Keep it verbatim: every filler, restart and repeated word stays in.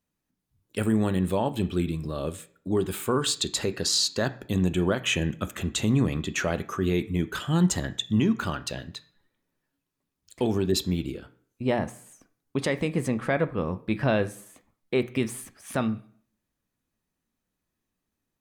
Everyone involved in Bleeding Love were the first to take a step in the direction of continuing to try to create new content, new content over this media. Yes, which I think is incredible because it gives some